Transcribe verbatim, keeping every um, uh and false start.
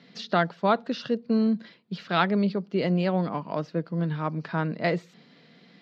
stark fortgeschritten. Ich frage mich, ob die Ernährung auch Auswirkungen haben kann. Er ist